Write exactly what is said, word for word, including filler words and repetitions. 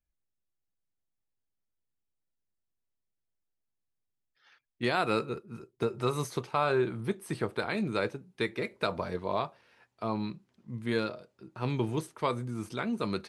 Ja, da, da, das ist total witzig auf der einen Seite. Der Gag dabei war, ähm, wir haben bewusst quasi dieses langsame